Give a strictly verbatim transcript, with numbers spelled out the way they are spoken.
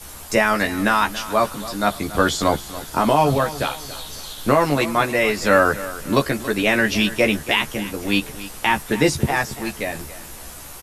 Down a notch. Welcome to Nothing Personal. I'm all worked up. Normally Mondays are looking for the energy, getting back into the week after this past weekend.